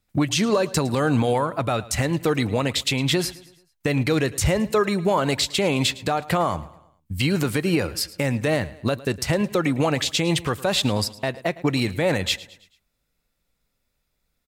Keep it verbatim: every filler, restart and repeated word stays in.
Would you like to learn more about ten thirty-one exchanges? Then go to ten thirty-one exchange dot com. View the videos, and then let the ten thirty-one exchange professionals at Equity Advantage